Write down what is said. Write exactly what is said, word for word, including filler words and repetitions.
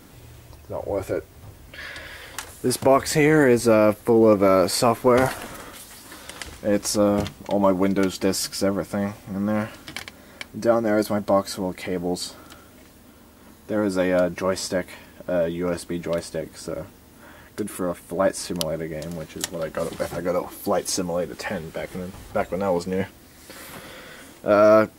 not worth it. This box here is uh, full of uh, software. It's uh, all my Windows disks, everything in there. Down there is my box full of cables. There is a uh, joystick, a U S B joystick, so good for a flight simulator game, which is what I got it with. I got a Flight Simulator ten back when back when that was new. Uh,